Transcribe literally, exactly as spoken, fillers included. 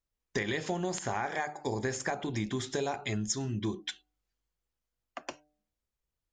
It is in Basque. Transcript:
Telefono zaharrak ordezkatu dituztela entzun dut.